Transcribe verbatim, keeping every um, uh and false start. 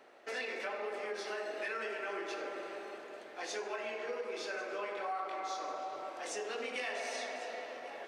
I think a couple of years later, they don't even know each other. I said, what are you doing? He said, I'm going to Arkansas. I said, let me guess.